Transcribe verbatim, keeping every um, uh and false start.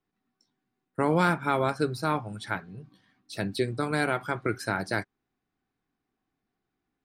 เพราะว่าภาวะซึมเศร้าของฉัน ฉันจึงต้องได้รับคำปรึกษาจาก